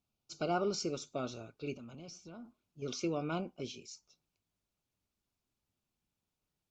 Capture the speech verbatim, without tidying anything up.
esperava la seva esposa Clitemnestra i el seu amant Egist.